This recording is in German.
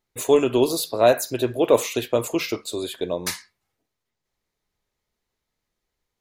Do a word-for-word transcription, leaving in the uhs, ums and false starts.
empfohlene Dosis bereits mit dem Brotaufstrich beim Frühstück zu sich genommen.